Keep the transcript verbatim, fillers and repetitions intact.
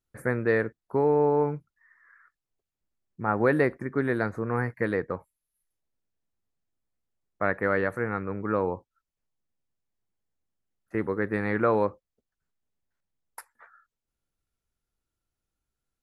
defender con mago eléctrico y le lanzo unos esqueletos para que vaya frenando un globo. Sí, porque tiene globo.